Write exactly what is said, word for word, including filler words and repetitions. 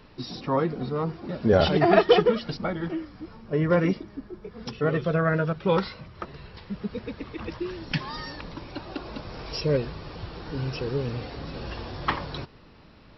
Destroyed as well. Yeah. yeah. So you push, you push the spider. Are you ready? You ready for the round of applause? Sorry. You need to ruin it.